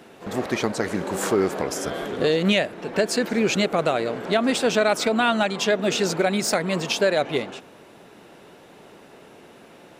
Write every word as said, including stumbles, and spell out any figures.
Dwóch tysiącach wilków w Polsce. Nie, te cyfry już nie padają. Ja myślę, że racjonalna liczebność jest w granicach między cztery a pięć.